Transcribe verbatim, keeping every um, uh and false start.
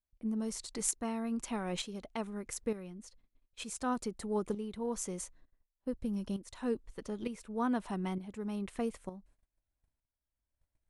In the most despairing terror she had ever experienced, she started toward the lead horses, hoping against hope that at least one of her men had remained faithful.